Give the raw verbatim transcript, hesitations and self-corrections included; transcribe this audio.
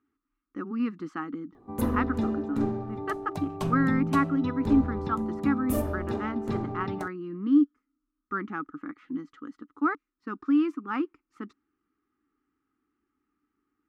that we have decided to hyper-focus on. We're tackling everything from self-discovery to current events and adding our unique burnt-out perfectionist twist, of course. So please like, subscribe.